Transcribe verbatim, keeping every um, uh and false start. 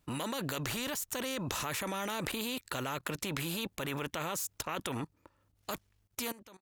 मम गभीरस्तरे भाषमाणाभिः कलाकृतिभिः परिवृतः स्थातुम् अत्यन्तम्